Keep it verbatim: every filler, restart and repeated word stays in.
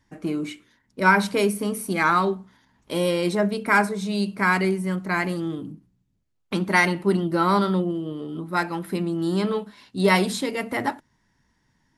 Matheus. Eu acho que é essencial. É, já vi casos de caras entrarem entrarem por engano no, no vagão feminino e aí chega até da